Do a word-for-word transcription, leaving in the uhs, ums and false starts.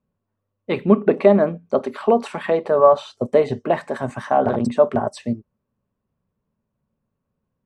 Ik moet bekennen dat ik glad vergeten was dat deze plechtige vergadering zou plaatsvinden.